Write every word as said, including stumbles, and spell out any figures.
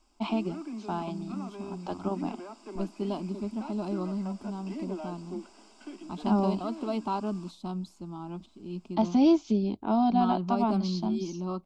حاجة، فيعني التجربة يعني. بس لا دي فكرة حلوة، اي والله ممكن اعمل كده فعلا، عشان كمان اه قلت بقى يتعرض للشمس، ما اعرفش ايه كده، اساسي. اه لا مع لا طبعا الفيتامين دي الشمس. اللي هو